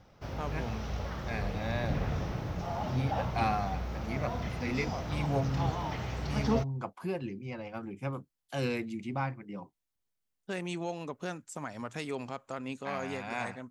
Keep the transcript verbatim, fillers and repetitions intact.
ครับผนะมอ่ามีอ่าอันนี้แบบเคยเล่นมีวงมีวงกับเพื่อนหรือมีอะไรครับหรือแค่แบบเอออยู่ที่บ้านคนเดียวเคยมีวงกับเพื่อนสมัยมัธยมครับตอนนี้ก็อ่แยกย้ายากัน